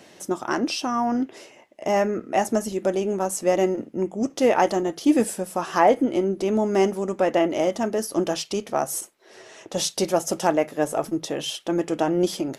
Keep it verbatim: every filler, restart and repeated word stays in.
jetzt noch anschauen. Ähm, erstmal sich überlegen, was wäre denn eine gute Alternative für Verhalten in dem Moment, wo du bei deinen Eltern bist und da steht was. Da steht was total Leckeres auf dem Tisch, damit du dann nicht hin